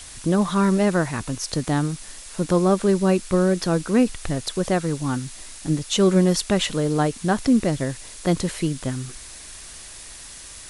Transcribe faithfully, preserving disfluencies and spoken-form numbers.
No harm ever happens to them, for the lovely white birds are great pets with everyone, and the children especially like nothing better than to feed them.